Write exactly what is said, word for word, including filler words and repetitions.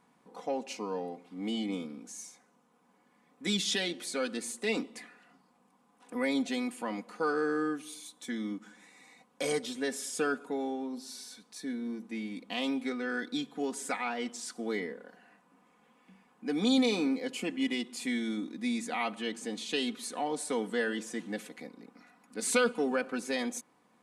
cultural meanings. These shapes are distinct, ranging from curves to edgeless circles to the angular equal-side square. The meaning attributed to these objects and shapes also vary significantly. The circle represents